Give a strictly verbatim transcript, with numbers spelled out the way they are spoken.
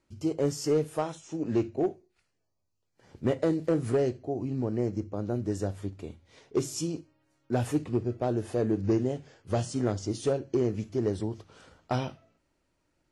était un C F A sous l'écho, mais un, un vrai écho, une monnaie indépendante des Africains. Et si l'Afrique ne peut pas le faire, le Bénin va s'y lancer seul et inviter les autres à